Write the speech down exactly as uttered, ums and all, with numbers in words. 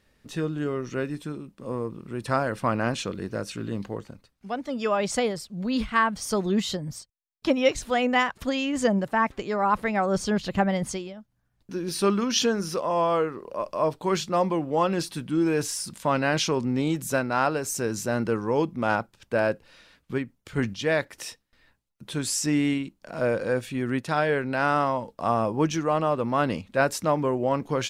Until you're ready to uh, retire financially. That's really important. One thing you always say is, we have solutions. Can you explain that, please, and the fact that you're offering our listeners to come in and see you? The solutions are, of course, number one is to do this financial needs analysis and the roadmap that we project to see uh, if you retire now, uh, would you run out of money? That's number one question.